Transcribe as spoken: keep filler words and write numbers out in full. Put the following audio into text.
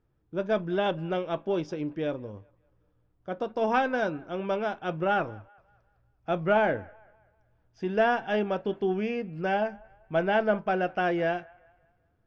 lagablab ng apoy sa impyerno. Katotohanan, ang mga abrar, abrar, sila ay matutuwid na mananampalataya